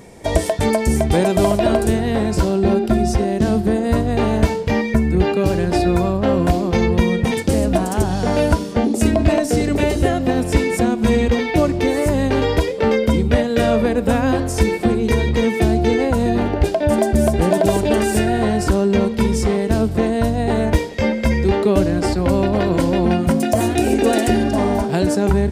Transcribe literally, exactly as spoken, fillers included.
Perdóname, solo quisiera ver tu corazón. Te vas sin decirme nada, sin saber un porqué. Dime la verdad, si fui yo el que fallé. Perdóname, solo quisiera ver tu corazón. Al saber